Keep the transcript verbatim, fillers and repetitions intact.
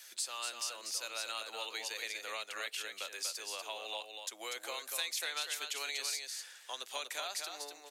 Signs on Saturday night, the Wallabies are heading in the right direction, but there's still a whole lot to work on. Thanks very much for joining us on the podcast.